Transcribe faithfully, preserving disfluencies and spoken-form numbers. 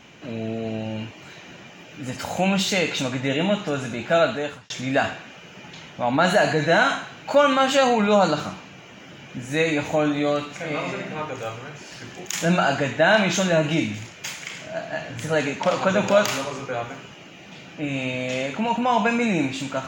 הוא... זה תחום שכשמגדירים אותו זה בעיקר הדרך השלילה. כלומר, מה זה אגדה? כל מה שהוא לא הלכה. זה יכול להיות... כן, מה זה נקרא אגדה? זה מה, אגדה מלשון להגיד. צריך להגיד, קודם כל... למה זה בעבר? כמו הרבה מילים, משום כך.